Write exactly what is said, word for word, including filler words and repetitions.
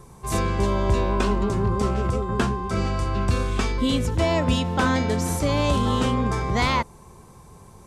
He's very fond of saying that